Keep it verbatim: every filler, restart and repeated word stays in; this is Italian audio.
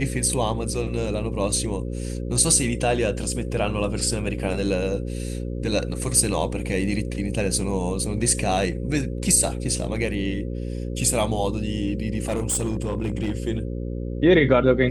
film su Amazon l'anno prossimo. Non so se in Italia trasmetteranno la versione americana del, della- no, forse no, perché i diritti in Italia sono, sono di Sky. Ve- Chissà, chissà, magari ci sarà modo di, di- di fare un saluto a Blake Griffin. Io ricordo che